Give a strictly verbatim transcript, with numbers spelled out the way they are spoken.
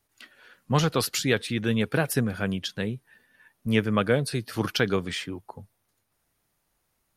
Może to sprzyjać jedynie pracy mechanicznej, nie wymagającej twórczego wysiłku